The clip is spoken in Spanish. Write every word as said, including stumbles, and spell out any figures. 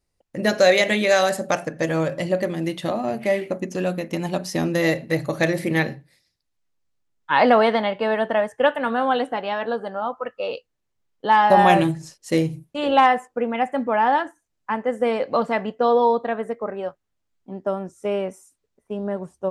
No, todavía no he llegado a esa parte, pero es lo que me han dicho, "Oh, que hay un capítulo que tienes la opción de, de escoger el final". Ay, lo voy a tener que ver otra vez. Creo que no me molestaría verlos de nuevo porque Son las, buenos, sí. sí, las primeras temporadas, antes de, o sea, vi todo otra vez de corrido. Entonces, sí me gustó.